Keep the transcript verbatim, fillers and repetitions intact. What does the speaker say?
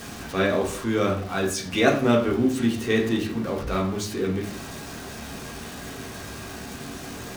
war ja auch früher als Gärtner beruflich tätig und auch da musste er mit